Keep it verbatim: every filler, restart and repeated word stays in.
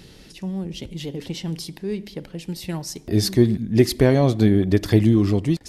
J'ai, j'ai réfléchi un petit peu et puis après je me suis lancée. Est-ce que l'expérience de, d'être élue aujourd'hui,